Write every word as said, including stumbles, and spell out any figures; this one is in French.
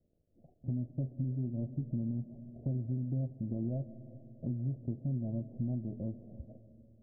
Pendant chaque musée graphique nommé Charles Gilbert Gaillac existe au sein d'un bâtiment de F.